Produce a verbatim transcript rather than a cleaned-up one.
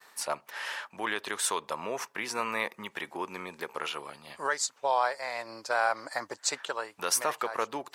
Более трехсот домов признаны непригодными для проживания. Доставка продуктов